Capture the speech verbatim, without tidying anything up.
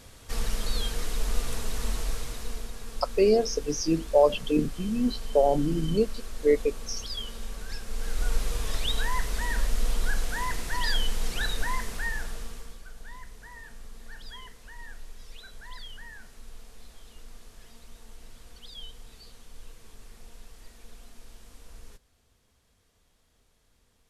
Affairs received positive reviews from music critics.